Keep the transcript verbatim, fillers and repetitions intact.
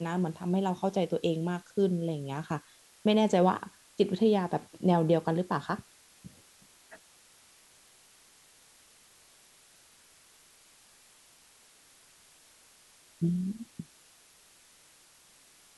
นะเหมือนทำให้เราเข้าใจตัวเองมากขึ้นอะไรอย่างเงี้ยค่ะไม่แน่ใจว่าจิตวิทยาแบบแนวเดียวกันหรือเปล่าคะอืม